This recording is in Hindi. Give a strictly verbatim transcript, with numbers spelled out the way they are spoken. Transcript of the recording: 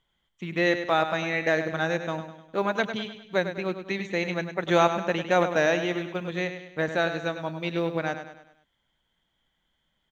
सीधे पापा ही डाल के बना देता हूँ, तो मतलब ठीक बनती, उतनी भी सही नहीं बनती, पर जो आपने तरीका बताया ये बिल्कुल मुझे वैसा जैसा मम्मी लोग बनाते।